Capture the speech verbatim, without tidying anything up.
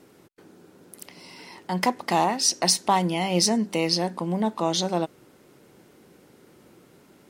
En cap cas Espanya és entesa com una cosa de la